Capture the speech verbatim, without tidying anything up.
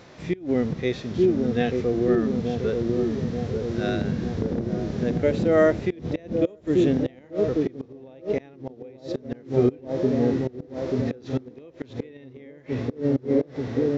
few worm casings from natural worms, but uh, of course there are a few dead gophers in there for people who like animal waste in their food, because when the gophers get in here,